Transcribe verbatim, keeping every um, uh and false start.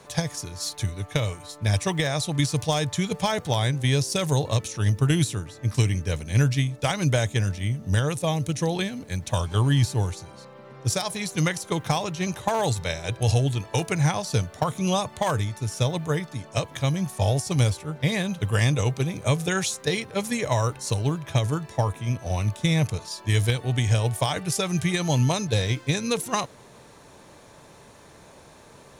Texas to the coast. Natural gas will be supplied to the pipeline via several upstream producers, including Devon Energy, Diamondback Energy, Marathon Petroleum, and Targa Resources. The Southeast New Mexico College in Carlsbad will hold an open house and parking lot party to celebrate the upcoming fall semester and the grand opening of their state-of-the-art solar-covered parking on campus. The event will be held five to seven p m on Monday in the front